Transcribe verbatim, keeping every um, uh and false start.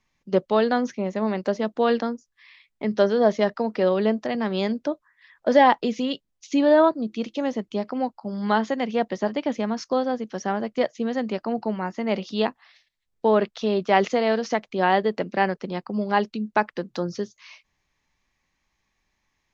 de pole dance, que en ese momento hacía pole dance, entonces hacía como que doble entrenamiento. O sea, y sí, sí debo admitir que me sentía como con más energía, a pesar de que hacía más cosas y pasaba más actividad, sí me sentía como con más energía porque ya el cerebro se activaba desde temprano, tenía como un alto impacto, entonces